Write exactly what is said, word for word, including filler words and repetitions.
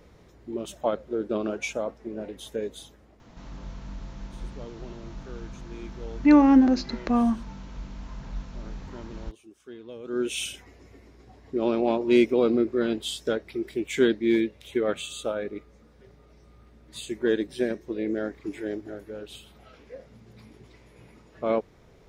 the most popular donut shop in the United States. This is why we want to encourage legal Милана выступала. Criminals and freeloaders. We only want legal immigrants that can contribute to our society. It's a great example of the American dream here, guys. Uh,